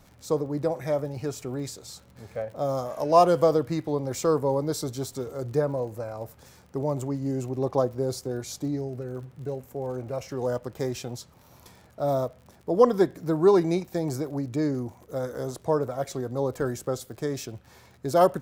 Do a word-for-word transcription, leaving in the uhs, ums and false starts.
so that we don't have any hysteresis. Okay. Uh, a lot of other people in their servo, and this is just a, a demo valve, the ones we use would look like this. They're steel, they're built for industrial applications. Uh, but one of the, the really neat things that we do uh, as part of actually a military specification is our